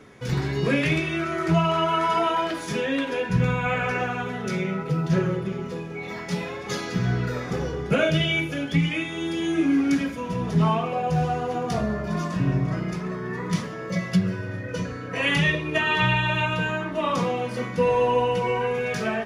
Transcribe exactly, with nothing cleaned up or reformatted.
We were lost in at night in Kentucky, beneath a beautiful heart, and I was a boy.